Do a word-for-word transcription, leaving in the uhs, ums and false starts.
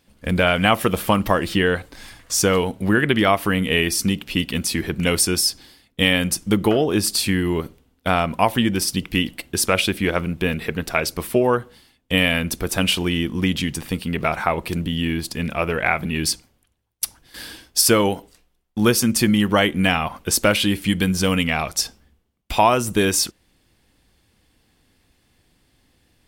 And uh, now for the fun part here. So we're going to be offering a sneak peek into Hypnosis. And the goal is to um, offer you the sneak peek, especially if you haven't been hypnotized before, and potentially lead you to thinking about how it can be used in other avenues. So listen to me right now, especially if you've been zoning out. Pause this.